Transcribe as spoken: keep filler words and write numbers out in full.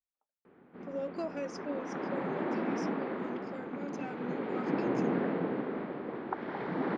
The local high school is Claremont High School on Claremont Avenue off Kitchener.